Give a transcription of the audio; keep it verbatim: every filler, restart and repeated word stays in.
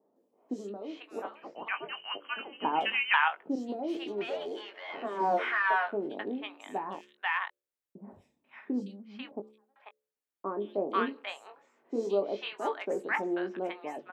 She may even have, she may even have opinions that she, she on things. On things. She will express those opinions most likely.